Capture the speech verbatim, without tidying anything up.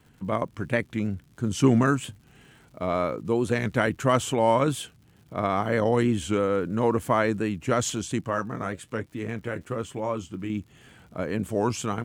about protecting consumers. Uh, those antitrust laws, uh, I always uh, notify the Justice Department. I expect the antitrust laws to be uh, enforced, and I'm